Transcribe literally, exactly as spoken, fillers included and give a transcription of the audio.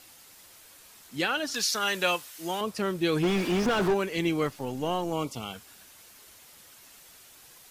Giannis is signed up, long-term deal. He he's not going anywhere for a long, long time.